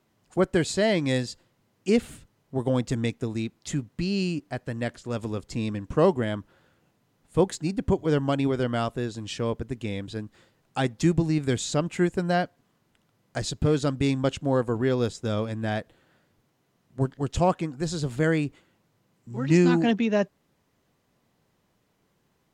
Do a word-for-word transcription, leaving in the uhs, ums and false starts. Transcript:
What they're saying is, if we're going to make the leap to be at the next level of team and program, folks need to put their money where their mouth is and show up at the games. And I do believe there's some truth in that. I suppose I'm being much more of a realist, though, in that we're we're talking. This is a very we're new... just not going to be that.